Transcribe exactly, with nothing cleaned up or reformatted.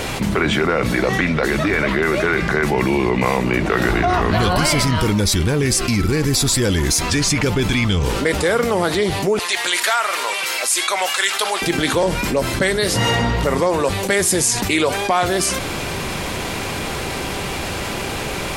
Impresionante, y la pinta que tiene, que, que, que boludo, mamita querida. Noticias internacionales y redes sociales. Jessica Petrino. Meternos allí, multiplicarnos, así como Cristo multiplicó los penes, perdón, los peces y los panes.